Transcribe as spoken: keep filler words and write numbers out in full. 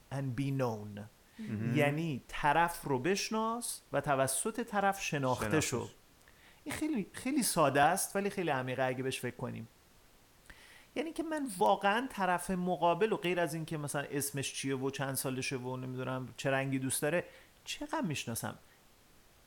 and be known. یعنی طرف رو بشناس و توسط طرف شناخته شو. این خیلی خیلی ساده است ولی خیلی عمیقه اگه بهش فکر کنیم. یعنی که من واقعا طرف مقابل و غیر از این که مثلا اسمش چیه و چند سالشه و نمیدونم چه رنگی دوست داره چقدر میشناسم.